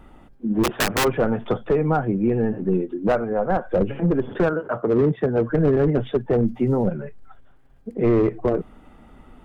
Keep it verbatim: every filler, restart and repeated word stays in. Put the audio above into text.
desarrollan estos temas y vienen de larga data. Yo ingresé a la provincia de Neuquén en el año setenta y nueve. Eh,